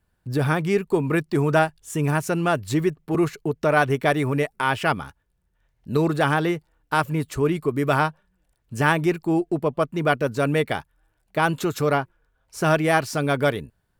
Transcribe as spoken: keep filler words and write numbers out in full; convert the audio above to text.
जहाँगिरको मृत्यु हुँदा सिंहासनमा जीवित पुरुष उत्तराधिकारी हुने आशामा नुरजहाँले आफ्नी छोरीको विवाह जहाँगिरको उपपत्नीबाट जन्मेका कान्छो छोरा सहरयारसँग गरिन्।